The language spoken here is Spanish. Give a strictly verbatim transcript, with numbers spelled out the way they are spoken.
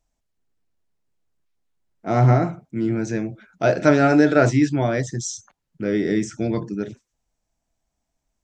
Ajá, mi hijo es emo. Ah, también hablan del racismo a veces. Lo he, he visto como capturas.